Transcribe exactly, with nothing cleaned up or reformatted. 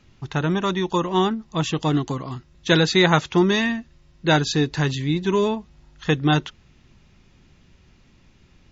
محترم رادیو قرآن، عاشقان قرآن، جلسه هفتم درس تجوید رو خدمت